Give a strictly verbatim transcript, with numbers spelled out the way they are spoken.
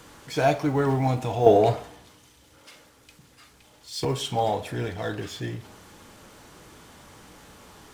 exactly where we want the hole. So small, it's really hard to see.